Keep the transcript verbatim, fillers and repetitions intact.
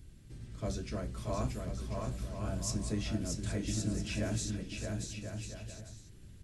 Cause a dry cough, dry cough, uh, sensation of tightness in the chest, chest, chest, chest.